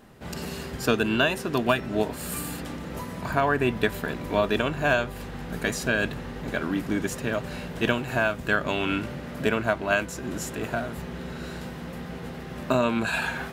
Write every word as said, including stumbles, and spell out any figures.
So the Knights of the White Wolf, how are they different? Well, they don't have, like I said, I gotta re-glue this tail, they don't have their own, they don't have lances, they have, um,